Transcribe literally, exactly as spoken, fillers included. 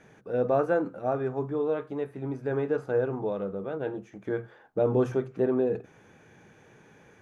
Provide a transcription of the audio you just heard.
Ee, bazen abi hobi olarak yine film izlemeyi de sayarım bu arada ben. Hani çünkü ben boş vakitlerimi